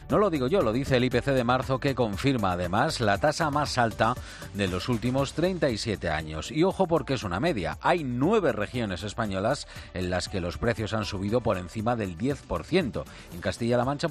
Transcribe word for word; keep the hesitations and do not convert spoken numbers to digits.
No lo digo yo, lo dice el I P C de marzo, que confirma además la tasa más alta de los últimos treinta y siete años. Y ojo, porque es una media. Hay nueve regiones españolas en las que los precios han subido por encima del diez por ciento. En Castilla-La Mancha,